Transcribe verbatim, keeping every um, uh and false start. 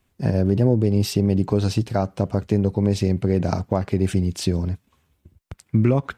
Eh, vediamo bene insieme di cosa si tratta partendo come sempre da qualche definizione. Blockchain